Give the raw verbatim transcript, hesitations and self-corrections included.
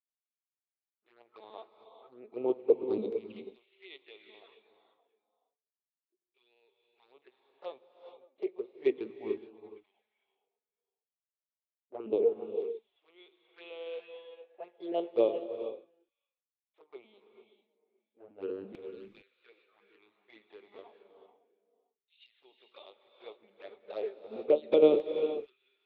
なんか、思ったことに気に切れちゃうような、まあ、私、多分結構切れてる方ですけど、なんだろう、それ、それ、最近なんか、特に、なんだろう、自分のスピリチュアルな思想とか哲学みたいなのってある。昔から、